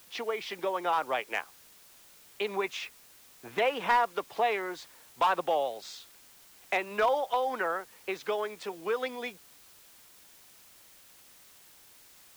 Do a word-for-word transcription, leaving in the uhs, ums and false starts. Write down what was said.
situation going on right now in which they have the players by the balls, and no owner is going to willingly